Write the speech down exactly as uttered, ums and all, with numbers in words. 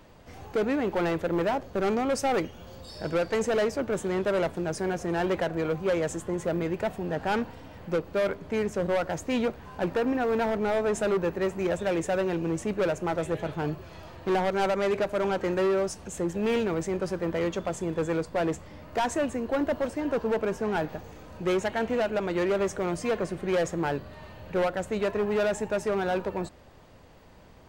que viven con la enfermedad, pero no lo saben. La advertencia la hizo el presidente de la Fundación Nacional de Cardiología y Asistencia Médica, Fundacam, doctor Tirso Roa Castillo, al término de una jornada de salud de tres días realizada en el municipio de Las Matas de Farfán. En la jornada médica fueron atendidos seis mil novecientos setenta y ocho pacientes, de los cuales casi el cincuenta por ciento tuvo presión alta. De esa cantidad, la mayoría desconocía que sufría ese mal. Roa Castillo atribuyó la situación al alto consumo